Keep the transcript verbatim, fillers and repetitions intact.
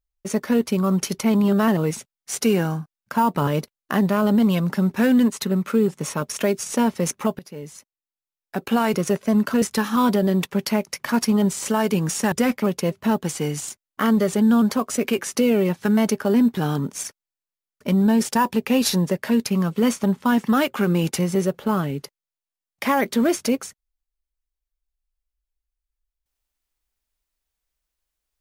as a coating on titanium alloys, steel, carbide, and aluminium components to improve the substrate's surface properties. Applied as a thin coat to harden and protect cutting and sliding for decorative purposes, and as a non-toxic exterior for medical implants. In most applications a coating of less than five micrometers is applied. Characteristics.